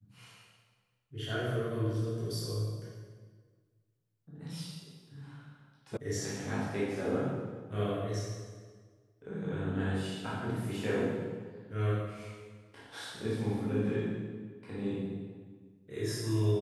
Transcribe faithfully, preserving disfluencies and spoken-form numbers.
مش عارف الرقم بالظبط بس غلط. ماشي. اسأل. هتخيك سوا. اه اسأل. آه ماشي، أحمد الفيشاوي اه اسمه في الريد ديد كان ايه؟ اسمه